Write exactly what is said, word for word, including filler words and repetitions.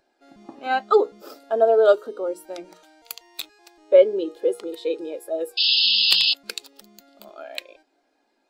And, oh, another little Clickers thing. Bend me, twist me, shape me, it says. Alright.